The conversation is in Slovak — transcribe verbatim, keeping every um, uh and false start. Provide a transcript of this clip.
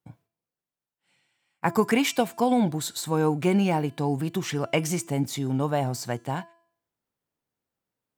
Ako Krištof Kolumbus svojou genialitou vytušil existenciu nového sveta,